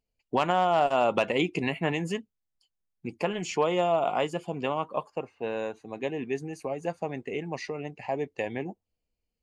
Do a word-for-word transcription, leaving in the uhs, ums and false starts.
وانا بدعيك ان احنا ننزل نتكلم شوية. عايز افهم دماغك اكتر في في مجال البيزنس، وعايز افهم انت ايه المشروع اللي انت حابب تعمله،